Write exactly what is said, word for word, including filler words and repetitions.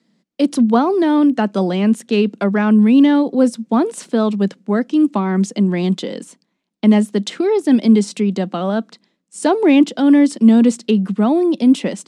It's well known that the landscape around Reno was once filled with working farms and ranches, and as the tourism industry developed, some ranch owners noticed a growing interest